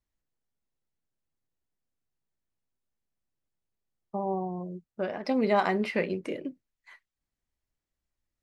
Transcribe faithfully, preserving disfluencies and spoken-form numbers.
哦，对啊，这样比较安全一点。